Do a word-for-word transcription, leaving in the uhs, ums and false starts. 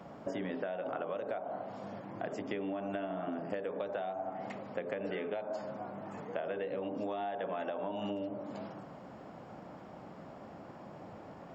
ci mai tarin albarka a cikin wannan headquarter ta Kandegat tare da 'yan uwa da malamanmu